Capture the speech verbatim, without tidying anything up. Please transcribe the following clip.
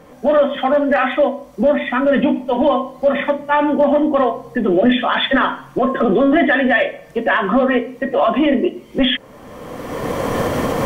মোর শরণে আসো, মোর সঙ্গে যুক্ত হো, মোর সত্তাম গ্রহণ করো। কিন্তু মনুষ্য আসে না, মোর থেকে দূরে চালিয়ে যায়। কিন্তু আগ্রহে কিন্তু অধীর বিশ্ব